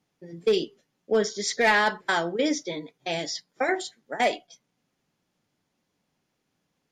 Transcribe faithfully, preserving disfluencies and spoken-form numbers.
The Deep was described by Wisden as first-rate.